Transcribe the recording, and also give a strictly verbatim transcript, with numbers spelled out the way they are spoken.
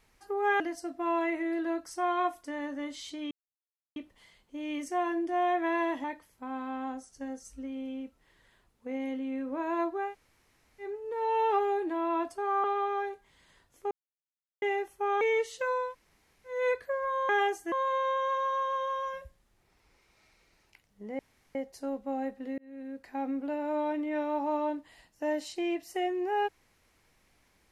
A little boy who looks after the sheep, he's under a hedge fast asleep. Will you awake him? No, not I. For if I should, you cry as the eye. Little boy blue, come blow on your horn. The sheep's in the